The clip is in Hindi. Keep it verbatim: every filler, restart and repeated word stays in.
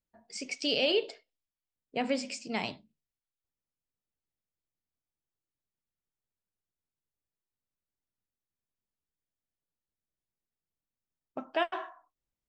सिक्सटी एट या फिर सिक्सटी नाइन? पक्का?